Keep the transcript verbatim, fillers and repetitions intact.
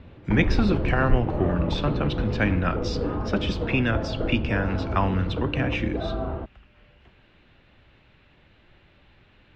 Mixes of caramel corn sometimes contain nuts, such as peanuts, pecans, almonds, or cashews.